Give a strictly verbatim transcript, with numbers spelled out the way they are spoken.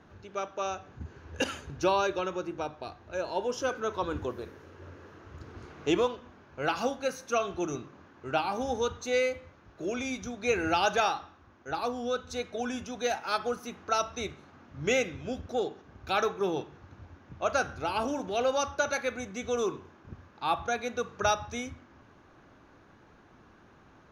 বাপ্পা, জয় গণপতি বাপ্পা, অবশ্যই আপনারা কমেন্ট করবেন। এবং রাহুকে স্ট্রং করুন। রাহু হচ্ছে কলিযুগের রাজা, রাহু হচ্ছে কলিযুগে আকস্মিক প্রাপ্তির মেন মুখ্য কারগ্রহ, অর্থাৎ রাহুর বলবত্তাটাকে বৃদ্ধি করুন, আপনার কিন্তু প্রাপ্তি